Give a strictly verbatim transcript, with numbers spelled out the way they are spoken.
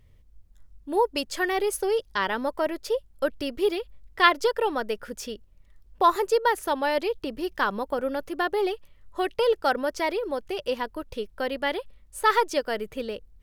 ମୁଁ ବିଛଣାରେ ଶୋଇ ଆରାମ କରୁଛି ଓ ଟିଭିରେ କାର୍ଯ୍ୟକ୍ରମ ଦେଖୁଛି। ପହଞ୍ଚିବା ସମୟରେ ଟିଭି କାମ କରୁନଥିବା ବେଳେ ହୋଟେଲ୍ କର୍ମଚାରୀ ମୋତେ ଏହାକୁ ଠିକ୍ କରିବାରେ ସାହାଯ୍ୟ କରିଥିଲେ।